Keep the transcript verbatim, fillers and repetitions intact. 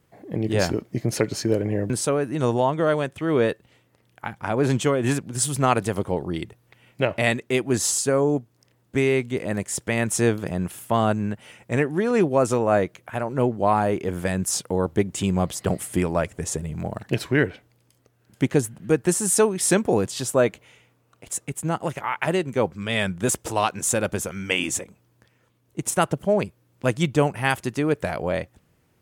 And you can, yeah. see, you can start to see that in here. And so, you know, the longer I went through it, I, I was enjoying this. This was not a difficult read. No. And it was so big and expansive and fun. And it really was a, like, I don't know why events or big team-ups don't feel like this anymore. It's weird. Because, but this is so simple. It's just like, it's it's not like, I, I didn't go, man, this plot and setup is amazing. It's not the point. Like, you don't have to do it that way.